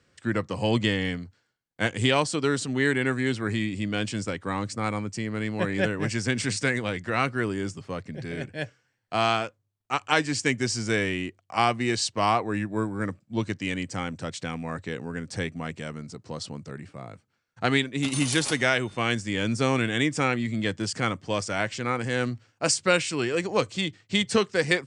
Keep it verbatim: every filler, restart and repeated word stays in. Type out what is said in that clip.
screwed up the whole game. And he also, there's some weird interviews where he he mentions that Gronk's not on the team anymore either, which is interesting. Like Gronk really is the fucking dude. Uh, I, I just think this is a obvious spot where you, we're, we're going to look at the anytime touchdown market. And we're going to take Mike Evans at plus one thirty-five. I mean, he, he's just a guy who finds the end zone, and anytime you can get this kind of plus action on him, especially like, look, he he took the hit